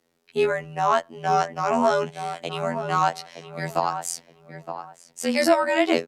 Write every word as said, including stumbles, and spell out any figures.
You are not, not, not alone, and you are not your thoughts. So here's what we're going to do.